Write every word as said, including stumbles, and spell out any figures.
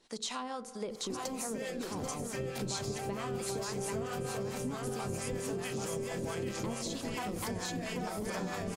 The child's lips were terribly hot, and she was badly sweating. As she cuddled down,